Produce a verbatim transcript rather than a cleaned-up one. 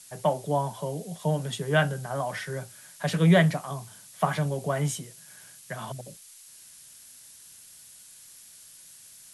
来曝光，和和我们学院的男老师还是个院长发生过关系，然后